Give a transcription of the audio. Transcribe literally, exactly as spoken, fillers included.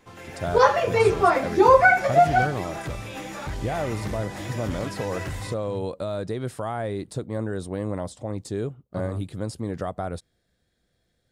Let me pay for it. Yogurt? How did you learn all that stuff? Yeah, it was my, it was my mentor. So uh, David Fry took me under his wing when I was twenty-two, uh-huh. and he convinced me to drop out of